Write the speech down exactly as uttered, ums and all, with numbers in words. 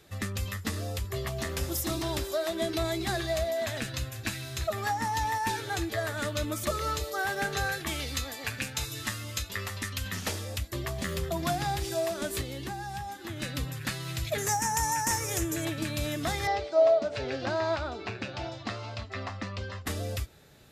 Musumu fane manyale we nanda we musumu fane mali we gozilani ilaini maya gozilani